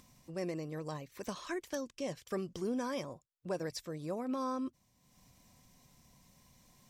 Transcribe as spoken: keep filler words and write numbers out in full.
women in your life with a heartfelt gift from Blue Nile. Whether it's for your mom